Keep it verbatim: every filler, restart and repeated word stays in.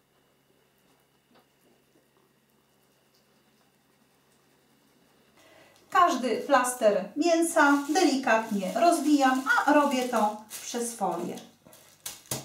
Każdy plaster mięsa delikatnie rozbijam, a robię to przez folię.